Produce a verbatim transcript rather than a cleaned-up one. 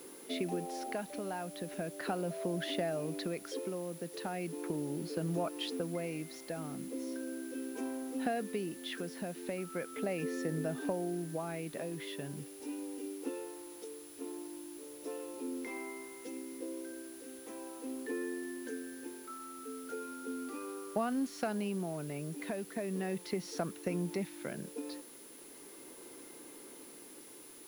She would scuttle out of her colourful shell to explore the tide pools and watch the waves dance. Her beach was her favourite place in the whole wide ocean. One sunny morning, Coco noticed something different.